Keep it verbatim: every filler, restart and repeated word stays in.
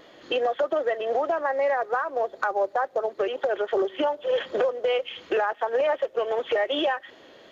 Y nosotros de ninguna manera vamos a votar por un proyecto de resolución donde la Asamblea se pronunciaría